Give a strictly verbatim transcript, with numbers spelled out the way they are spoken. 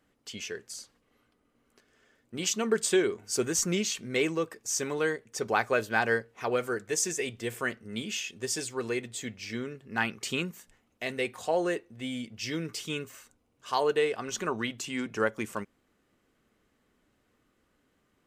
t-shirts. Niche number two. So this niche may look similar to Black Lives Matter. However, this is a different niche. This is related to June nineteenth, and they call it the Juneteenth holiday. I'm just going to read to you directly from